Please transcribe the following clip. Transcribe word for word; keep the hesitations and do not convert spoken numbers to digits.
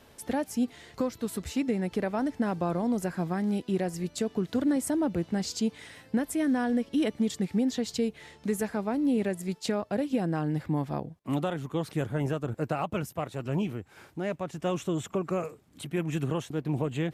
адміністрацій кошту субсідый, накіраваных на абарону, захаванне і развіццё культурнай самабытнасці нацыянальных і этнічных меншасцей ды захаванне і развіццё рэгіянальных моваў. Ну, Дарek Żukowski, организатор, это апель wsparcia dla Niwy. No ja poczytał, что сколько теперь будет грошей в этом году.